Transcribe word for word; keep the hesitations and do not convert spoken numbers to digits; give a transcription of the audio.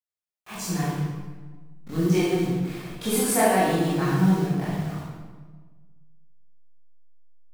하지만 문제는 기숙사가 이미 망원이었다는 것.